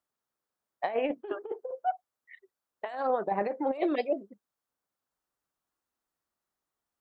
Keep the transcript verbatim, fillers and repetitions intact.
أيوه. آه، ده حاجات مهمة جدًا.